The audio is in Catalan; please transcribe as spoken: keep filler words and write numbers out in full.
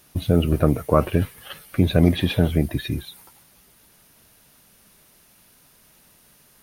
mil cinc-cents vuitanta-quatre fins a mil sis-cents vint-i-sis.